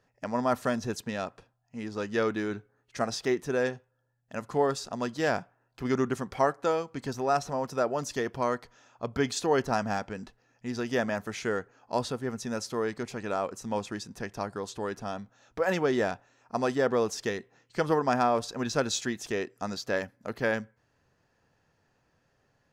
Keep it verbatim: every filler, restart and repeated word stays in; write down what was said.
And one of my friends hits me up. He's like, yo, dude, you trying to skate today? And of course, I'm like, yeah. Can we go to a different park, though? Because the last time I went to that one skate park, a big story time happened. And he's like, yeah, man, for sure. Also, if you haven't seen that story, go check it out. It's the most recent TikTok girl story time. But anyway, yeah. I'm like, yeah, bro, let's skate. He comes over to my house, and we decide to street skate on this day, okay?